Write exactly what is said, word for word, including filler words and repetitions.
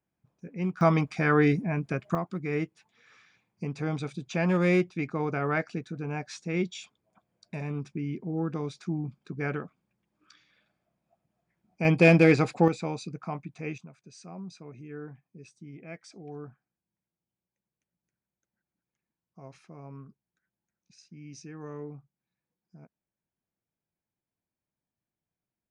the incoming carry and that propagate. In terms of the generate, we go directly to the next stage and we O R those two together. And then there is, of course, also the computation of the sum. So here is the X O R of um, C zero uh,